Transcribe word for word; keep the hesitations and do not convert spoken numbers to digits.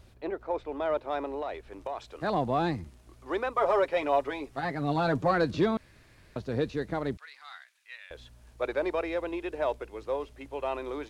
Intercoastal Maritime and Life in Boston. Hello, boy. Remember Hurricane Audrey? Back in the latter part of June. Must have hit your company pretty hard. Yes, but if anybody ever needed help, it was those people down in Louisiana.